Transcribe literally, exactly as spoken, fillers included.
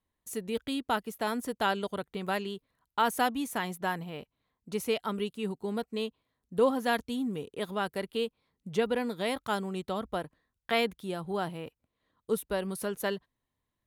صدیقی پاکستان سے تعلق رکھنے والی اعصابی سائنسدان ہے جسے امریکی حکومت نے دو ہزار تین میں اغوا کرکے جبراً غیر قانونی طور پر قید کیا ہوا ہے اس پر مسلسل